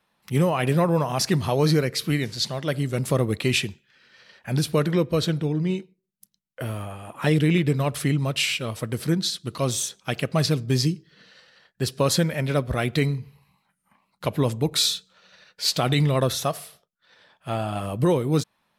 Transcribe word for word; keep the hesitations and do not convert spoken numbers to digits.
You know, I did not want to ask him, how was your experience? It's not like he went for a vacation. And this particular person told me, uh, I really did not feel much of a difference because I kept myself busy. This person ended up writing a couple of books, studying a lot of stuff. Uh, bro, it was